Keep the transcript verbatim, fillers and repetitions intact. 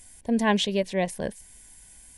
Sometimes she gets restless.